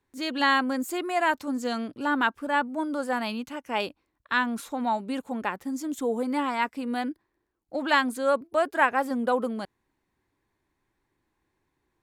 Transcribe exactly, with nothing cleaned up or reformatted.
जेब्ला मोनसे मेराथनजों लामाफोरा बन्द जानायनि थाखाय आं समाव बिरखं गाथोनसिम सौहैनो हायाखैमोन, अब्ला आं जोबोद रागा जोंदावदोंमोन।